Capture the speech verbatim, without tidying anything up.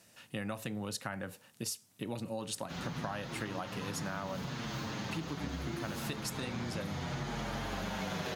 You know, nothing was kind of this, it wasn't all just like proprietary like it is now, and people could, could kind of fix things and